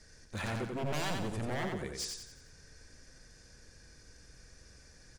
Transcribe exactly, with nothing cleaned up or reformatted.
The habit will mind with him always.